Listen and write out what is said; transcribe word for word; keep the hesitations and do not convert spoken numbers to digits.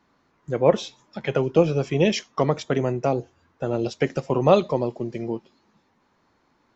Llavors, aquest autor es defineix com experimental, tant en l'aspecte formal com el contingut.